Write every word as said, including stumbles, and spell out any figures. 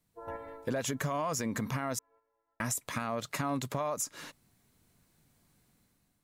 Electric cars, in comparison to gas-powered counterparts,